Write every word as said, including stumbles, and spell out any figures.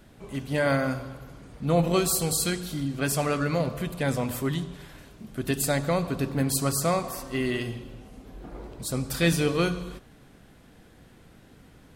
Eh bien, nombreux sont ceux qui, vraisemblablement, ont plus de quinze ans de folie, peut-être cinquante, peut-être même soixante, et nous sommes très heureux